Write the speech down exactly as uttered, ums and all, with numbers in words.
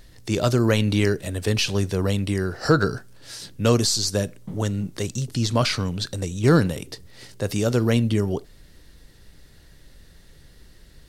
The other reindeer, and eventually the reindeer herder, notices that when they eat these mushrooms and they urinate, that the other reindeer will